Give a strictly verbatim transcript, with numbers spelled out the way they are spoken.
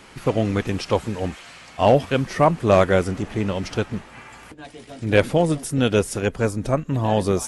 Lieferungen mit den Stoffen um. Auch im Trump-Lager sind die Pläne umstritten. Der Vorsitzende des Repräsentantenhauses,